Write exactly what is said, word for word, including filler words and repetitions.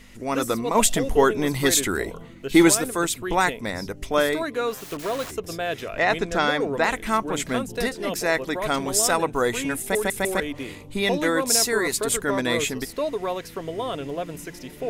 One of the most important in history. He was the first black man to play. The story goes that the relics of the Magi, at the time, that accomplishment didn't exactly come with celebration or fame. He endured serious discrimination. Stole the relics from Milan in eleven sixty-four.